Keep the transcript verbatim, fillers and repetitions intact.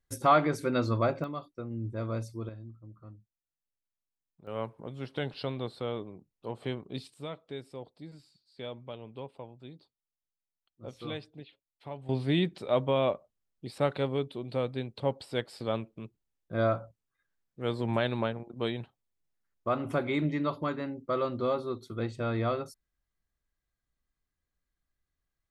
des Tages, wenn er so weitermacht, dann wer weiß, wo der hinkommen kann. Ja, also ich denke schon, dass er auf jeden Fall, ich sag, der ist auch dieses Jahr Ballon d'Or Favorit. Ach Äh, so. Vielleicht nicht Favorit, aber ich sag, er wird unter den Top sechs landen. Ja. Wäre so meine Meinung über ihn. Wann vergeben die nochmal den Ballon d'Or, so zu welcher Jahres?